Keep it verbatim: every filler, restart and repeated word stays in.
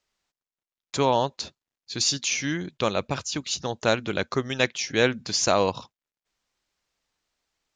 Toant se situe dans la partie occidentale de la commune actuelle de Saur.